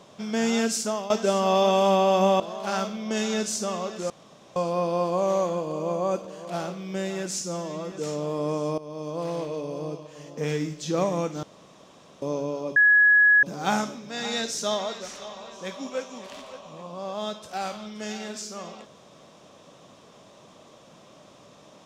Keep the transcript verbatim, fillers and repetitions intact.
عمه سادات عمه سادات عمه سادات ای جانم عمه سادات بگو بگو عمه سادات